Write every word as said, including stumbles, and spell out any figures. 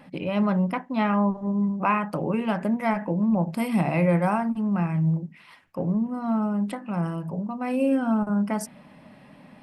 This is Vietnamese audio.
Chị em mình cách nhau ba tuổi là tính ra cũng một thế hệ rồi đó, nhưng mà cũng ờ, chắc là cũng có mấy uh, ca sĩ